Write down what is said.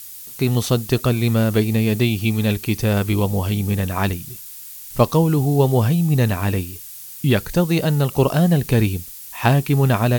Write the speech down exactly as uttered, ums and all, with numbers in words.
مصدقا لما بين يديه من الكتاب ومهيمنا عليه. فقوله ومهيمنا عليه يقتضي أن القرآن الكريم حاكم على